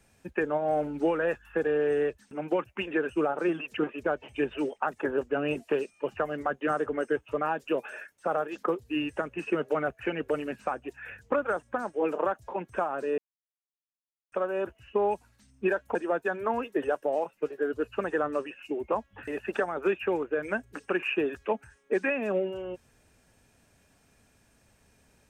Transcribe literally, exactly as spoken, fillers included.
non vuole essere, non vuol spingere sulla religiosità di Gesù, anche se ovviamente possiamo immaginare come personaggio sarà ricco di tantissime buone azioni e buoni messaggi, però in realtà vuol raccontare attraverso i racconti arrivati a noi degli apostoli, delle persone che l'hanno vissuto. E si chiama The Chosen, il prescelto, ed è un